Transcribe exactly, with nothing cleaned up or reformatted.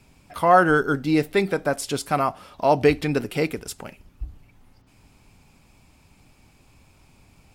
card, or, or do you think that that's just kind of all baked into the cake at this point?